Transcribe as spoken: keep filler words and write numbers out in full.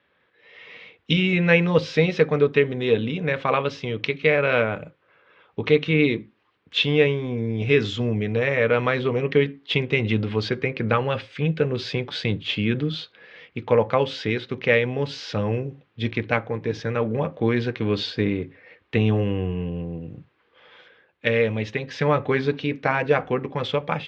E na inocência, quando eu terminei ali, né, falava assim, o que que era, o que que tinha em resumo, né? Era mais ou menos o que eu tinha entendido. Você tem que dar uma finta nos cinco sentidos e colocar o sexto, que é a emoção de que está acontecendo alguma coisa que você tem um... É, mas tem que ser uma coisa que está de acordo com a sua paixão.